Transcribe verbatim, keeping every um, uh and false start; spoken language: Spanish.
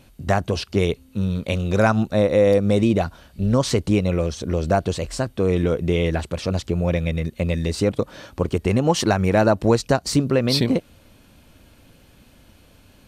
datos que mm, en gran eh, medida no se tienen los, los datos exactos de, lo, de las personas que mueren en el, en el desierto, porque tenemos la mirada puesta simplemente... Sí.